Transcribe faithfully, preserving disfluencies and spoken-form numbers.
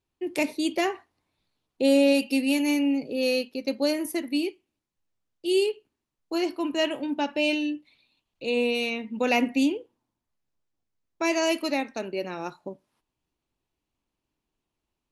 cajitas eh, que vienen, eh, que te pueden servir y puedes comprar un papel eh, volantín para decorar también abajo.